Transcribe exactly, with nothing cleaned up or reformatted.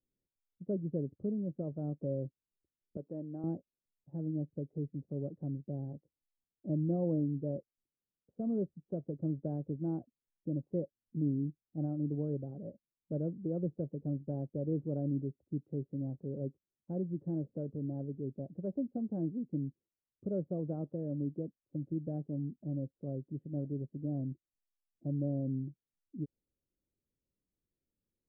it's like you said, it's putting yourself out there, but then not having expectations for what comes back, and knowing that some of the stuff that comes back is not going to fit me, and I don't need to worry about it. But the other stuff that comes back, that is what I need to keep chasing after. Like, how did you kind of start to navigate that? Because I think sometimes we can put ourselves out there and we get some feedback, and, and it's like, you should never do this again. And then you